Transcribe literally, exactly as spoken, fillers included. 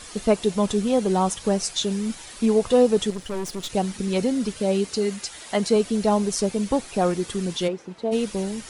Affected not to hear the last question, he walked over to the place which Campany had indicated, and taking down the second book carried it to an adjacent table.